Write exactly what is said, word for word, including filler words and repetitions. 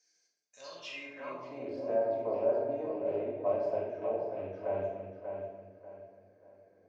L G B T stands for lesbian, gay, bisexual, and trans.